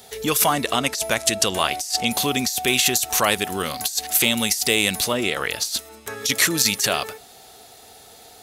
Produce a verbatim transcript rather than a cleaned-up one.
You'll find unexpected delights, including spacious private rooms, family stay and play areas, jacuzzi tub,